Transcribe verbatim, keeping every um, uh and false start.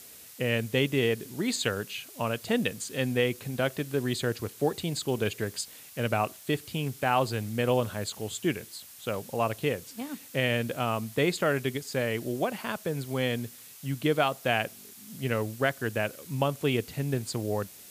And they did research on attendance, and they conducted the research with fourteen school districts and about fifteen thousand middle and high school students. So a lot of kids. Yeah. And um, they started to say, well, what happens when you give out that, you know, record, that monthly attendance award?